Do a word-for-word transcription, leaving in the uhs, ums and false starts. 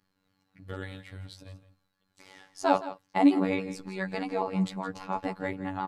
Very interesting. So, anyways, we are going to go into our topic right now.